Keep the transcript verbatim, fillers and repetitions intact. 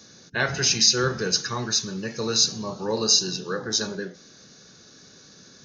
After she served as Congressman Nicholas Mavroulis' representative.